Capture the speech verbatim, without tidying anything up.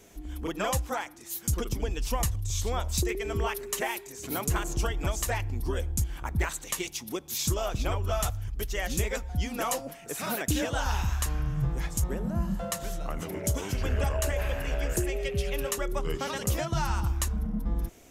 with no practice. Put you in the trunk with the slump, sticking them like a cactus. And I'm concentrating on stacking grip. I got to hit you with the slug, no love, bitch ass nigga, you know, it's Hunter Killer. Yes, really? Put you in duct tape and leave you sinking in the river, Hunter Killer.